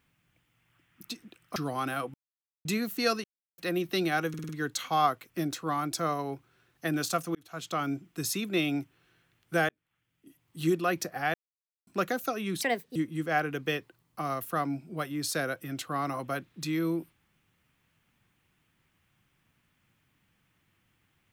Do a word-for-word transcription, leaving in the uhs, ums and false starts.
drawn out. Do you feel that you left anything out of your talk in Toronto and the stuff that we've touched on this evening that you'd like to add? Like, I felt you, sort of, you you've added a bit uh, from what you said in Toronto, but do you...